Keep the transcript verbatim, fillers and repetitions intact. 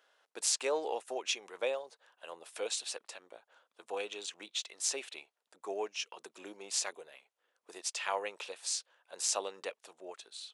But skill or fortune prevailed, and on the first of September, the voyagers reached in safety the gorge of the gloomy Saguenay, with its towering cliffs and sullen depth of waters.